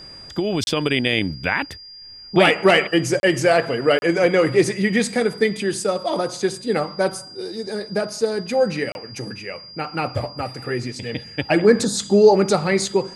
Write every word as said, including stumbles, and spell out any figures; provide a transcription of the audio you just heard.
school with somebody named that? Wait. Right, right, ex- exactly, right. And I know you just kind of think to yourself, "Oh, that's just you know, that's uh, that's uh, Giorgio, Giorgio, not not the not the craziest name." I went to school. I went to high school.